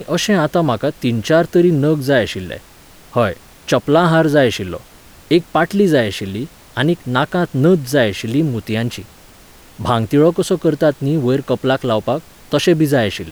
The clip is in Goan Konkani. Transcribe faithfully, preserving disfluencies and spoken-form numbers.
अशें आतां म्हाका तीन चार तरी नग जाय आशिल्ले. हय, चपलां हार जाय आशिल्लो, एक पाटली जाय आशिल्ली, आनीक नाकांत नथ जाय आशिल्ली मोतयांची. भांगतिळो कसो करतात न्ही वयर कपलाक लावपाक, तशेंबी जाय आशिल्लें.